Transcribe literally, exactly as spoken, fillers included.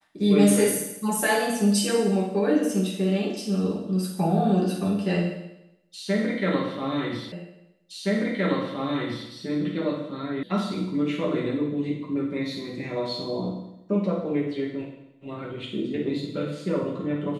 E Pois é. vocês conseguem sentir alguma coisa assim diferente no- nos cômodos? Como que é? Sempre que ela faz sempre que ela faz sempre que ela faz assim, como eu te falei, né, meu conhe com meu conhecimento em relação a tanto a apometria como a radiestesia é bem superficial, nunca me